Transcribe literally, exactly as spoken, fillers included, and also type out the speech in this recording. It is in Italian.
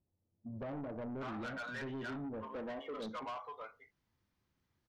Dalla galleria, dalla galleria dove veniva scavato dal piccolo